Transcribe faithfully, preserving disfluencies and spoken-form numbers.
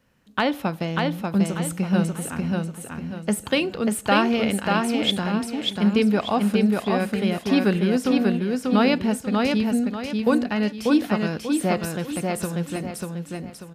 Alpha-Wellen, Alpha-Wellen unseres Gehirns, unseres Gehirns an. Es bringt uns es daher bringt uns in einen Zustand, Zustand, in dem wir offen dem wir für kreative Lösungen, Lösungen neue Perspektiven, neue Perspektiven und eine tiefere, und eine tiefere Selbstreflexion sind.